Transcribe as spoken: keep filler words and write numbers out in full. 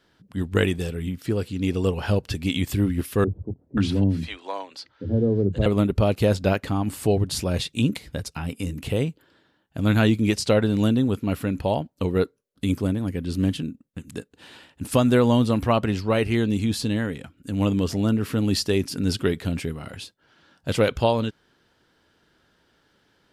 you're ready then, or you feel like you need a little help to get you through your first, first loans. few loans, head over to neverlenderpodcast.com forward slash ink. That's I N K. And learn how you can get started in lending with my friend Paul over at Ink Lending, like I just mentioned, and fund their loans on properties right here in the Houston area, in one of the most lender-friendly states in this great country of ours. That's right, Paul and